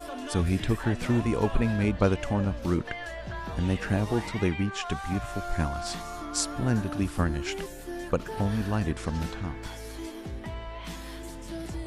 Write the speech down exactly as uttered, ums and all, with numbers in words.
So he took her through the opening made by the torn-up root, and they traveled till they reached a beautiful palace, splendidly furnished, but only lighted from the top.